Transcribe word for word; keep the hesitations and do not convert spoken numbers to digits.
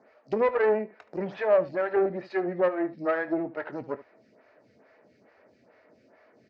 Dobrý, prosím vás, neměli byste vybavit na neděli pěknou